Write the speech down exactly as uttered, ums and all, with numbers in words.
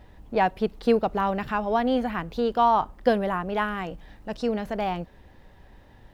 อย่าผิดคิวกับเรานะคะเพราะว่านี่สถานที่ก็เกินเวลาไม่ได้แล้วคิวนักแสดง